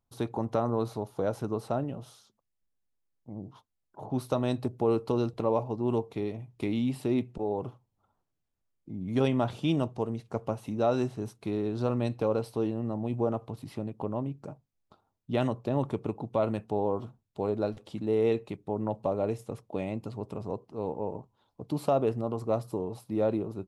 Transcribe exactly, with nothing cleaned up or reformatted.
Estoy contando, eso fue hace dos años, mm, justamente por todo el trabajo duro que, que hice y por, yo imagino por mis capacidades, es que realmente ahora estoy en una muy buena posición económica. Ya no tengo que preocuparme por, por el alquiler, que por no pagar estas cuentas, otras, ot- o, o, o tú sabes, ¿no? Los gastos diarios de